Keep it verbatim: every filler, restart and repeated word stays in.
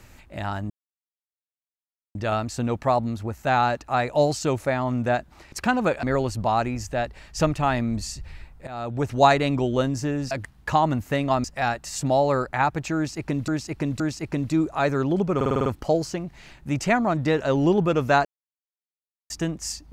and Um, so no problems with that. I also found that it's kind of a mirrorless bodies that sometimes uh, with wide-angle lenses, a common thing on at smaller apertures, it can it can it can do either a little bit of, of pulsing. The Tamron did a little bit of that distance